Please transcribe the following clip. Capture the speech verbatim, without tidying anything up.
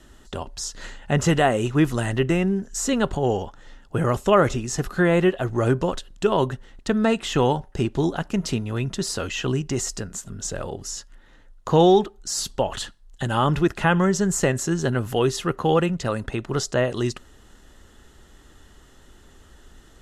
stops. And today we've landed in Singapore, where authorities have created a robot dog to make sure people are continuing to socially distance themselves. Called Spot, and armed with cameras and sensors and a voice recording telling people to stay at least